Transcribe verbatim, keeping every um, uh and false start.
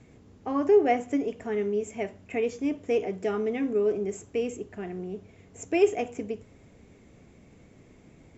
Although Western economies have traditionally played a dominant role in the space economy space activity